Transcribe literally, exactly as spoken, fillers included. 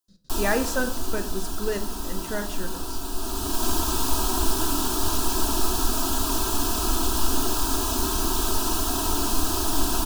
The ice underfoot was glib and treacherous.